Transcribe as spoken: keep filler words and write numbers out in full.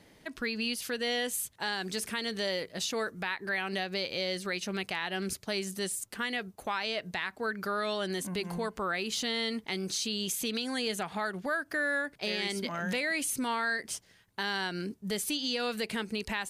Previews for this, um, just kind of the a short background of it is Rachel McAdams plays this kind of quiet, backward girl in this mm-hmm. big corporation, and she seemingly is a hard worker very and smart. very smart. Um, the C E O of the company passes